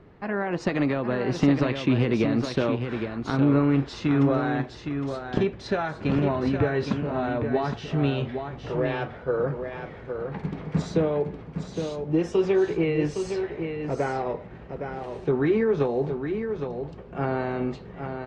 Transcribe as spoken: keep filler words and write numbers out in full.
I had her out a second ago, but it seems like she hit again, so I'm going to uh, keep talking while you guys uh, watch me grab her. So, so this lizard is about about three years old. Three years old, and. Uh,